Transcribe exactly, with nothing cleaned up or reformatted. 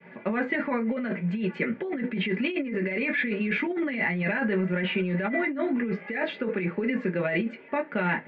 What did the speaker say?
Во всех вагонах дети. Полные впечатлений, загоревшие и шумные, они рады возвращению домой, но грустят, что приходится говорить «пока».